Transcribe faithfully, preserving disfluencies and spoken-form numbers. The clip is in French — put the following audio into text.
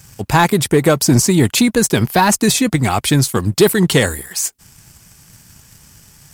package pickups and see your cheapest and fastest shipping options from different carriers.